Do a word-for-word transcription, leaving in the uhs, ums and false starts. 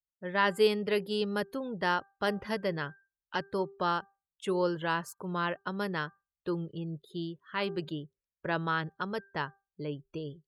ꯔꯥꯖꯦꯟꯗ꯭ꯔꯒꯤ ꯃꯇꯨꯡꯗ ꯄꯟꯊꯗꯅ ꯑꯇꯣꯞꯄ ꯆꯣꯜ ꯔꯥꯖꯀꯨꯃꯥꯔ ꯑꯃꯅ ꯇꯨꯡ ꯏꯟꯈꯤ ꯍꯥꯏꯕꯒꯤ ꯄ꯭ꯔꯃꯥꯟ ꯑꯃꯠꯇ ꯂꯩꯇꯦ꯫